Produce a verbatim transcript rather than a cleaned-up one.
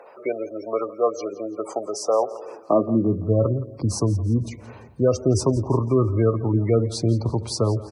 Apenas nos maravilhosos jardins da Fundação, à Avenida de Berna, que são devidos, e à extensão do corredor verde, ligando-se sem interrupção